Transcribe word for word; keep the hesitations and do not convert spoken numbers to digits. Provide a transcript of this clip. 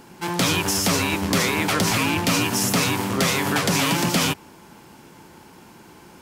Eat, sleep, rave, repeat. Eat, sleep, rave, repeat.